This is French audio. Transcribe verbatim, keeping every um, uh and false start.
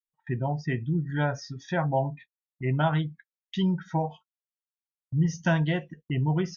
fait danser Douglas Fairbanks et Mary Pickford, Mistinguett et Maurice